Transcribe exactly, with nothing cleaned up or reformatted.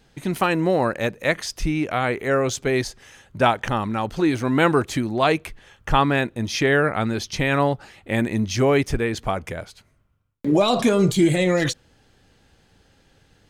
You can find more at x t i aerospace dot com. Now, please remember to like, comment, and share on this channel, and enjoy totay's podcast. Welcome to Hangar X.